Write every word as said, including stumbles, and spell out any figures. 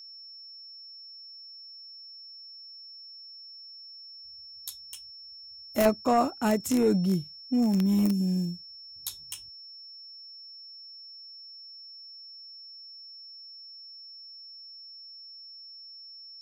Ẹ̀kọ àti ògì wù mí mu.